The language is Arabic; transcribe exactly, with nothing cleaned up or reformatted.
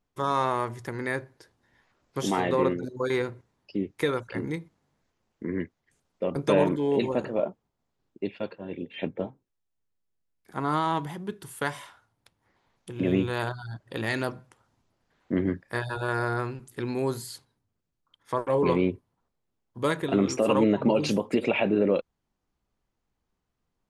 فيها فيتامينات، تنشط الدورة ومعادن. الدموية أكيد. كده، أكيد. فاهمني؟ مهم. طب انت آم، إيه برضو. الفاكهة بقى؟ إيه الفاكهة اللي بتحبها؟ انا بحب التفاح، ال- جميل. العنب، مهم. آه، الموز، فراولة. جميل. بالك أنا مستغرب الفراولة إنك ما قلتش والموز. بطيخ لحد دلوقتي.